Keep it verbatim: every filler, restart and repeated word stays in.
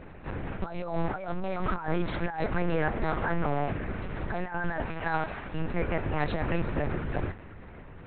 ngayong, ngayon, ngayong college life, mahirap ng ano, kailangan natin ng internet nga, syempre,